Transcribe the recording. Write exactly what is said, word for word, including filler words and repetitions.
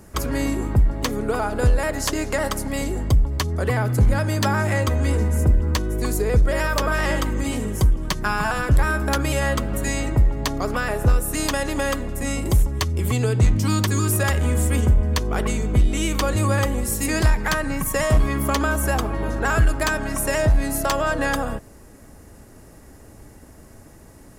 To me, even though I don't let this shit get to me, but they have to get me by enemies. Still say a prayer for my enemies. I can't tell me anything, cause my eyes don't see many, many things. If you know the truth, it will set you free. Why do you believe only when you see? Feel like I need saving from myself, but now look at me saving someone else.